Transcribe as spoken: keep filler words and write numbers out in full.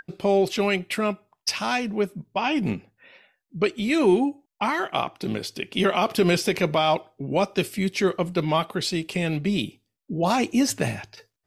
poll showing Trump tied with Biden. But you are optimistic. You're optimistic about what the future of democracy can be. Why is that?